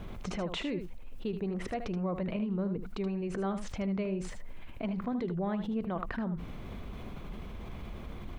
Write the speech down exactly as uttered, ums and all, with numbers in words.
To tell truth, he had been expecting Robin any moment during these last ten days, and had wondered why he had not come.